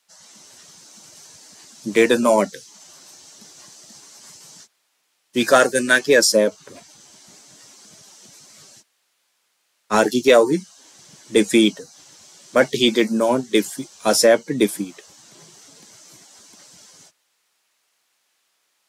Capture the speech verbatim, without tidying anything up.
Did not, स्वीकार करना कि एक्सेप्ट, हार की क्या होगी defeat, but he did not accept defeat.